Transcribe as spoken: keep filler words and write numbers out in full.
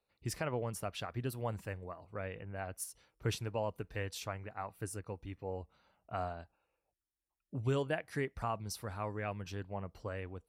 he's kind of a one-stop shop. He does one thing well, right? And that's pushing the ball up the pitch, trying to out-physical people. Uh, will that create problems for how Real Madrid want to play with